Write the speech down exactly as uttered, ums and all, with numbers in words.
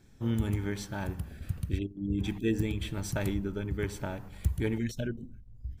um no aniversário, de, de presente na saída do aniversário. E o aniversário.